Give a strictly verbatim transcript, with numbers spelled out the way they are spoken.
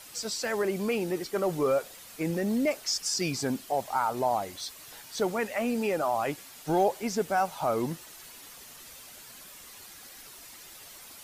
necessarily mean that it's going to work in the next season of our lives. So when Amy and I brought Isabel home,